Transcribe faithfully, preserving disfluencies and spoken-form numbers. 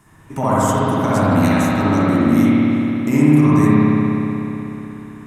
Poi sotto casa mia, sotto l'Airbnb, entro dentro